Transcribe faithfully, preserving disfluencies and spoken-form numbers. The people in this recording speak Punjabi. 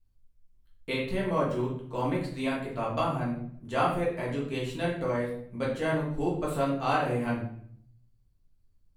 ਇੱਥੇ ਮੌਜੂਦ ਕਾਮਿਕਸ ਦੀਆਂ ਕਿਤਾਬਾਂ ਹਨ ਜਾਂ ਫਿਰ ਐਜੂਕੇਸ਼ਨਲ ਟੌਇਜ਼ ਬੱਚਿਆਂ ਨੂੰ ਖੂਬ ਪਸੰਦ ਆ ਰਹੇ ਹਨ।